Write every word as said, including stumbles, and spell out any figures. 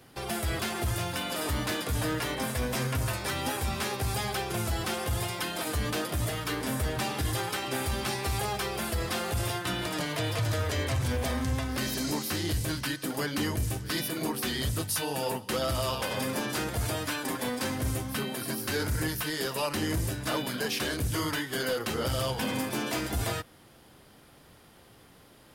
توليو غيث مرتيد تصور باغ ثوث الذري في ظريو أولا شندور قرار باغ